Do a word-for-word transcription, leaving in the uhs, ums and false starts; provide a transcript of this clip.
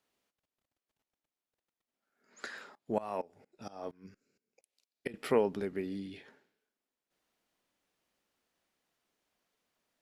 Wow. Um, it'd probably be